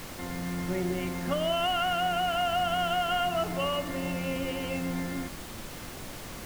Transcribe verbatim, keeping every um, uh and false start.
When they call